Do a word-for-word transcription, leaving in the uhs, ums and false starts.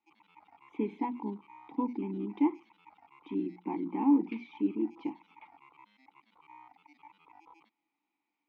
Cesako tropleniĝas, ĝi baldaŭ disŝiriĝas.